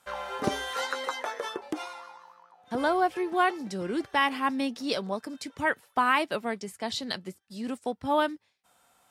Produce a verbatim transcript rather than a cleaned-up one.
Hello everyone, Dorud bar hamegi, and welcome to part five of our discussion of this beautiful poem.